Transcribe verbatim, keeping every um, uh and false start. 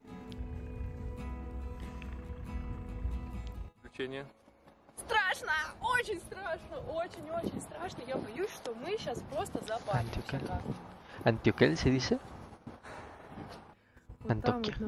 Приключения? Страшно! Очень страшно! Очень-очень страшно. Я боюсь, что мы сейчас просто запалимся. Антиокель se dice? Антокия.